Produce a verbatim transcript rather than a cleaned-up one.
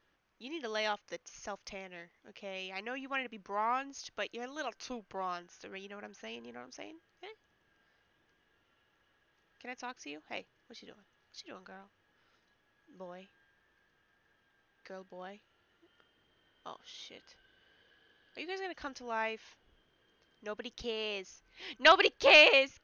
You need to lay off the self-tanner, okay? I know you wanted to be bronzed, but you're a little too bronzed. You know what I'm saying? You know what I'm saying? Eh? Can I talk to you? Hey, what you doing? What you doing, girl? Boy. Girl, boy. Oh, shit. Are you guys gonna come to life? Nobody cares. Nobody cares!